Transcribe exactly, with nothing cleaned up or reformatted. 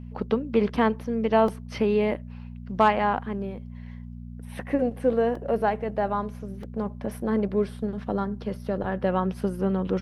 okudum. Bilkent'in biraz şeyi bayağı hani sıkıntılı, özellikle devamsızlık noktasında hani bursunu falan kesiyorlar, devamsızlığın olur